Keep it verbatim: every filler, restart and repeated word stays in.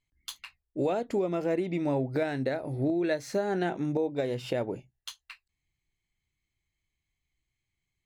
Watu wa magharibi mwa Uganda hula sana mboga ya shabwe.